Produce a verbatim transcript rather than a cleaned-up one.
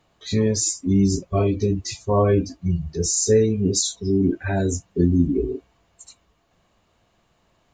Chris is identified in the same school as Belial.